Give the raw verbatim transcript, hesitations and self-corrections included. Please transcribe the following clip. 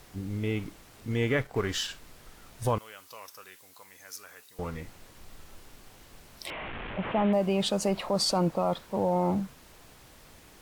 még, még ekkor is van olyan tartalékunk, amihez lehet nyúlni. A szenvedés az egy hosszantartó